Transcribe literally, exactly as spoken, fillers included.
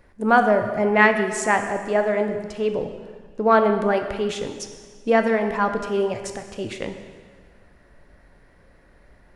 The mother and Maggie sat at the other end of the table, the one in blank patience, the other in palpitating expectation.